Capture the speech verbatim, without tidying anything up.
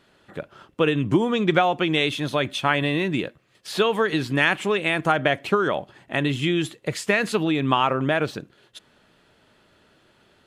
but in booming developing nations like China and India. Silver is naturally antibacterial and is used extensively in modern medicine.